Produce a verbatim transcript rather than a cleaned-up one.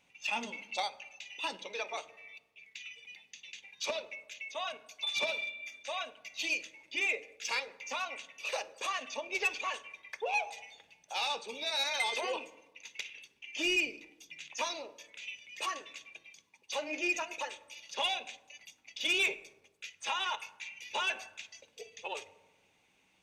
장. 장. 판. 전개장판. 전. 전. 전. 전. 기. 기. 장. 장. 판. 판. 전기장판. 오! 아, 좋네. 아, 장. 좋아. 기. 장. 판. 전기장판. 전. 기. 자. 판. 잠깐만.